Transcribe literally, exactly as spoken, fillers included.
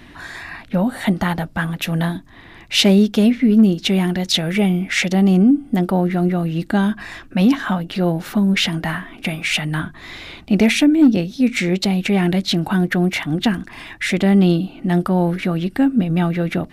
有很大的帮助呢？谁给予你这样的责任，使得您能够拥有一个美好又丰盛的人生呢？你的生命也一直在这样的情况中成长，使得你能够有一个美妙又有